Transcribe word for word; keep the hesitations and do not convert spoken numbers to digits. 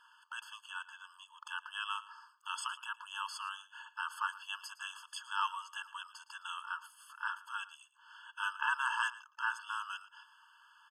Basically, I didn't meet with Gabriella, uh, sorry, Gabrielle, sorry, at five p m today for two hours, then went to dinner at, at thirty. Um, Anna had Baz Luhrmann